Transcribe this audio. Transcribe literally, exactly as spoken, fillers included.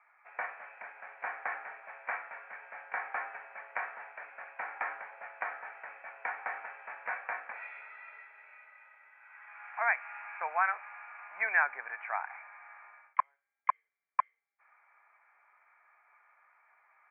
All right, so why don't you now give it a try?